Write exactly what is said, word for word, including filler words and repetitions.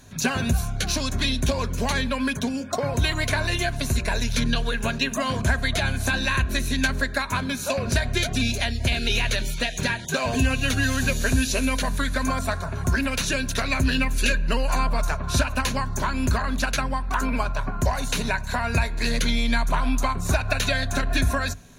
Johns, should be told, boy, no me too cold. Lyrically and physically, you know we run the road. Every dancer artist in Africa, I'm his soul. Check the D N A, me had them step that down. You know the real definition of Africa massacre. We no change color, me no fake, no avatar. Shatter walk bang gun, shatter walk bang water. Boy still a call like baby in a pamper. Saturday thirty-first.